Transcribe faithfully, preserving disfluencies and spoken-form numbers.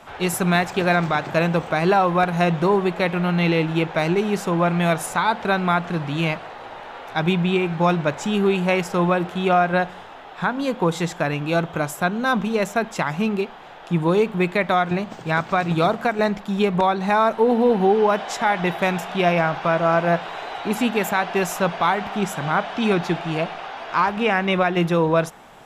इस मैच की अगर हम बात करें तो पहला ओवर है, दो विकेट उन्होंने ले लिए पहले ही इस ओवर में और सात रन मात्र दिए हैं। अभी भी एक बॉल बची हुई है इस ओवर की और हम ये कोशिश करेंगे और प्रसन्ना भी ऐसा चाहेंगे कि वो एक विकेट और लें। यहाँ पर यॉर्कर लेंथ की ये बॉल है और ओहो हो अच्छा डिफेंस किया यहाँ पर और इसी के साथ इस पार्ट की समाप्ति हो चुकी है। आगे आने वाले जो ओवर्स